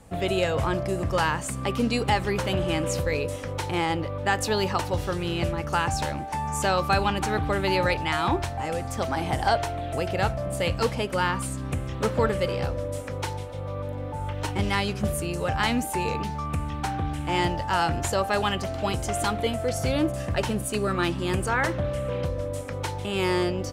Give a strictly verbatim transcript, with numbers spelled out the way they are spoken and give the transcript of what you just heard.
video on Google Glass. I can do everything hands-free, and that's really helpful for me in my classroom. So if I wanted to record a video right now, I would tilt my head up, wake it up, and say, "Okay, Glass, record a video." And now you can see what I'm seeing. And um, so if I wanted to point to something for students, I can see where my hands are, and